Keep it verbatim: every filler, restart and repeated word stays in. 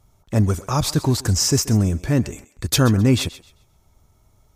And with obstacles consistently impending, determination